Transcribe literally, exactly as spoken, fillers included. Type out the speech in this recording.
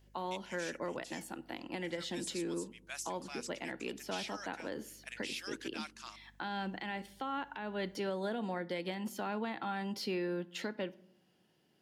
all heard or witnessed something in addition to all the people they interviewed. So I thought that was pretty spooky. Um, and I thought I would do a little more digging. So I went on to TripAdvisor.